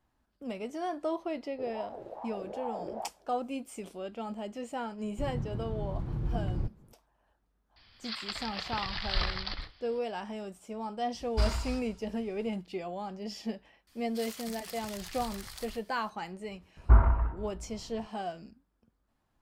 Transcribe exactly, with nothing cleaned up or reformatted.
每个阶段都会这个有这种高低起伏的状态，就像你现在觉得我很积极向上，很对未来很有期望，但是我心里觉得有一点绝望，就是面对现在这样的状，就是大环境，我其实很